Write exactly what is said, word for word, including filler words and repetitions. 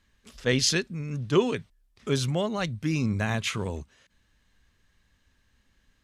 face it and do it. It was more like being natural.